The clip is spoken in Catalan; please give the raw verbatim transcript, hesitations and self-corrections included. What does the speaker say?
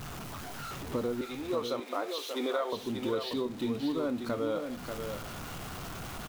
Per a dirimir els empats, primer la puntuació obtinguda en cada